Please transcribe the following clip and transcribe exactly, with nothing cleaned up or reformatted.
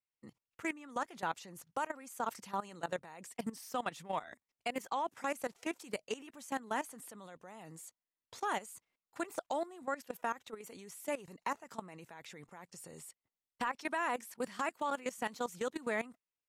premium luggage options, buttery soft Italian leather bags, and so much more. And it's all priced at fifty to eighty percent less than similar brands. Plus, Quince only works with factories that use safe and ethical manufacturing practices. Pack your bags with high-quality essentials you'll be wearing